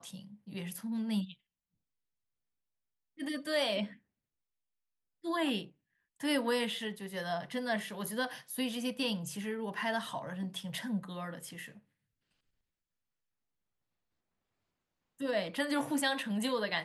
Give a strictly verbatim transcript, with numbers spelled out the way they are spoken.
听，也是匆匆那年。对对对对对，我也是就觉得真的是，我觉得所以这些电影其实如果拍的好了，真挺衬歌儿的。其实对，真的就是互相成就的感觉。